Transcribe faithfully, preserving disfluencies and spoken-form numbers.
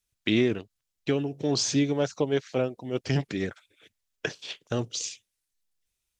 tempero que eu não consigo mais comer frango com meu tempero. Não, ps-